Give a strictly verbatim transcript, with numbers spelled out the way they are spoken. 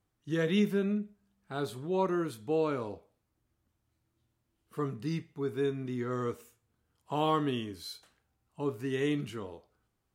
Yet even as waters boil from deep within the earth, armies of the angel